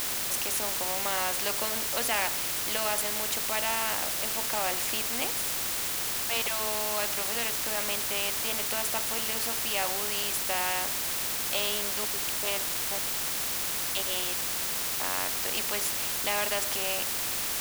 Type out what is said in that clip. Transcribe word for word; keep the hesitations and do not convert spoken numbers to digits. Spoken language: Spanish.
que son como más, lo con, o sea, lo hacen mucho para enfocado al fitness, pero hay profesores que obviamente tienen toda esta filosofía budista e hindú, que es, eh, exacto, y pues la verdad es que